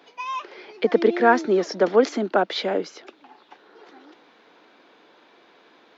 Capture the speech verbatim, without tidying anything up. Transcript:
Это прекрасно, я с удовольствием пообщаюсь.